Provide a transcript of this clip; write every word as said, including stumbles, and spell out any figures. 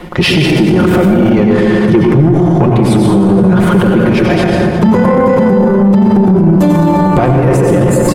Geschichte ihrer Familie, ihr Buch und die Suche nach Friederike Sprecher. Bei mir ist jetzt